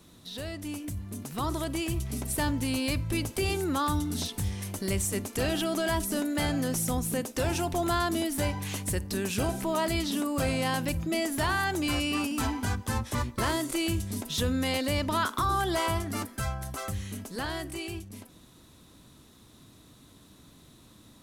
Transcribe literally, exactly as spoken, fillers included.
Jeudi, vendredi, samedi et puis dimanche. Les sept jours de la semaine sont sept jours pour m'amuser, sept jours pour aller jouer avec mes amis. Lundi, je mets les bras en l'air. Lundi,